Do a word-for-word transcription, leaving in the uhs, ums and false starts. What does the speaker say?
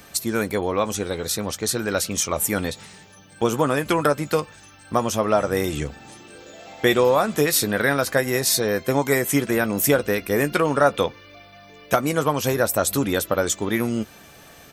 en que volvamos y regresemos, que es el de las insolaciones. Pues bueno, dentro de un ratito vamos a hablar de ello. Pero antes, en Herrera en las Calles, eh, tengo que decirte y anunciarte que dentro de un rato también nos vamos a ir hasta Asturias para descubrir un